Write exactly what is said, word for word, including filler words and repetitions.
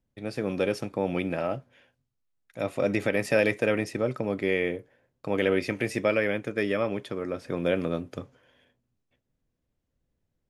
Y las secundarias son como muy nada. A, fu- a diferencia de la historia principal, como que, como que la visión principal obviamente te llama mucho, pero las secundarias no tanto.